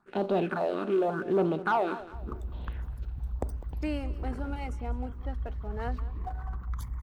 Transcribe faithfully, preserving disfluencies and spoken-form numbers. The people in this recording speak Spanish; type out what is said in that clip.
a tu alrededor, lo, lo notabas. Sí, eso me decían muchas personas